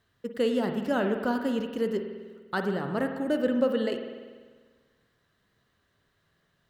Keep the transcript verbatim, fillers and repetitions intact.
கை அதிக அழுக்காக இருக்கிறது. அதில் அமரக்கூட விரும்பவில்லை.